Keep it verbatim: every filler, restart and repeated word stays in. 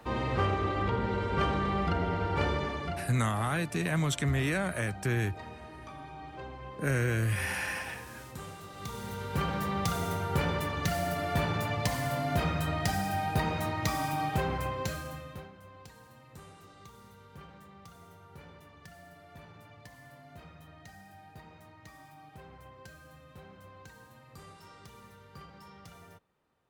Nej, det er måske mere, at... Øh, øh,